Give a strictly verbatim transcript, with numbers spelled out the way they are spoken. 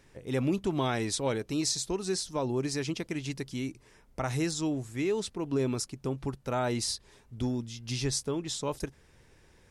Ele é muito mais, olha, tem esses, todos esses valores e a gente acredita que para resolver os problemas que estão por trás do, de, de gestão de software,